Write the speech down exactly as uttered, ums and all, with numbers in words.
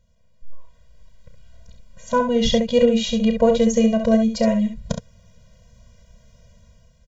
Самые шокирующие гипотезы инопланетяне.